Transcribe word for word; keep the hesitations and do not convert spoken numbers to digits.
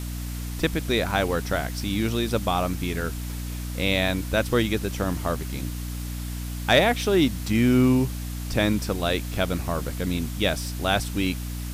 typically at high wear tracks. He usually is a bottom feeder, and that's where you get the term Harvicking. I actually do tend to like Kevin Harvick. I mean, yes, last week